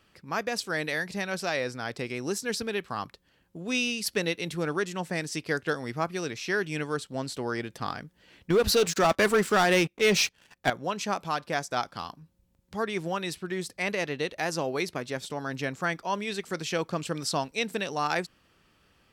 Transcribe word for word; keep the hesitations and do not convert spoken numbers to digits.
My best friend, Aaron Catano Saez, and I take a listener-submitted prompt. We spin it into an original fantasy character, and we populate a shared universe one story at a time. New episodes drop every Friday-ish at one shot podcast dot com. Party of One is produced and edited, as always, by Jeff Stormer and Jen Frank. All music for the show comes from the song Infinite Lives.